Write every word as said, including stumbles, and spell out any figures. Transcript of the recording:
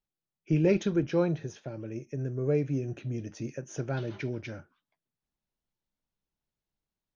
He later rejoined his family in the Moravian community at Savannah, Georgia.